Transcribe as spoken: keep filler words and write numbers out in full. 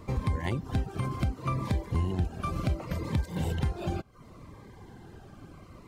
right? Mm.